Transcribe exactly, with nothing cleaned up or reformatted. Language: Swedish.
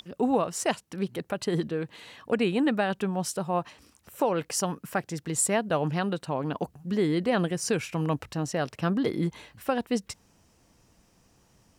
oavsett vilket parti du... Och det innebär att du måste ha folk som faktiskt blir sedda och omhändertagna och blir den resurs som de potentiellt kan bli. För att vi